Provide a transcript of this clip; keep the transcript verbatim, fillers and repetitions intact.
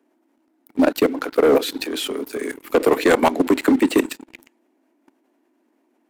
на темы, которые вас интересуют, и в которых я могу быть компетентен.